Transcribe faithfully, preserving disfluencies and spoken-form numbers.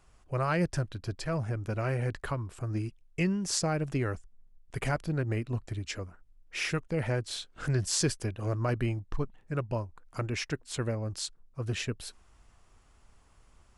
When I attempted to tell him that I had come from the inside of the earth, the captain and mate looked at each other, shook their heads, and insisted on my being put in a bunk under strict surveillance of the ship's